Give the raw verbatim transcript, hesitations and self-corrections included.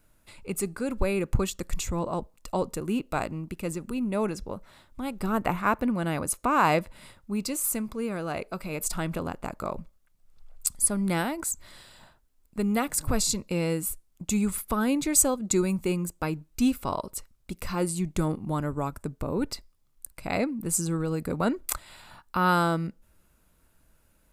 It's a good way to push the Control Alt, Alt Delete button, because if we notice, well, my God, that happened when I was five, we just simply are like, okay, it's time to let that go. So next, the next question is, do you find yourself doing things by default because you don't want to rock the boat? Okay, this is a really good one. Um,